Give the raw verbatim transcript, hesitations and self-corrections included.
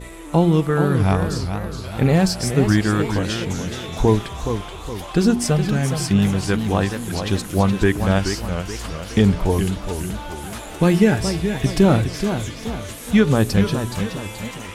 all over her house, and asks the reader a question. Quote, "Does it sometimes seem as if life is just one big mess?" End quote. Why, yes, it does. You have my attention.